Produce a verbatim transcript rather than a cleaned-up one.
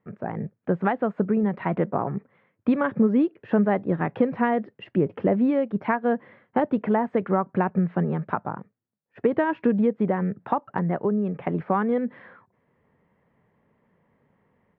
sein. Das weiß auch Sabrina Teitelbaum. Die macht Musik schon seit ihrer Kindheit, spielt Klavier, Gitarre, hört die Classic-Rock-Platten von ihrem Papa. Später studiert sie dann Pop an der Uni in Kalifornien